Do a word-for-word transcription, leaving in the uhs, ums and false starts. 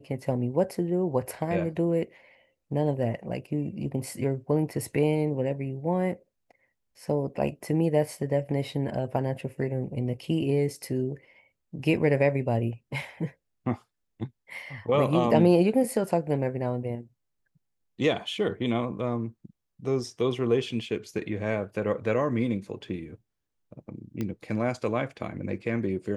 can't tell me what to do, what time to Yeah. do it, none of that. Like you, you can, s- you're willing to spend whatever you want. So like to me, that's the definition of financial freedom. And the key is to get rid of everybody. Like Well, you, I um, mean, you can still talk to them every now and then. yeah, sure. You know, um, those those relationships that you have that are that are meaningful to you, um, you know, can last a lifetime, and they can be very